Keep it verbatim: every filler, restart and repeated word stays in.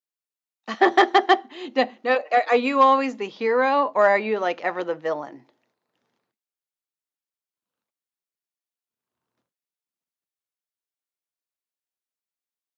No, no, are are you always the hero or are you like ever the villain?